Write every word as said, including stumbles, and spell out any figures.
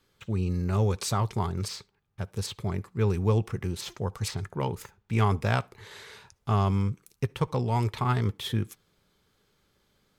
We know its outlines at this point really will produce four percent growth. Beyond that, um, it took a long time to